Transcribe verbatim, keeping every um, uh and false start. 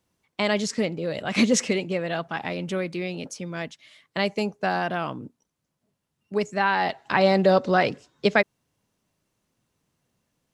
And I just couldn't do it. Like, I just couldn't give it up. I, I enjoy doing it too much. And I think that um, with that, I end up like, if I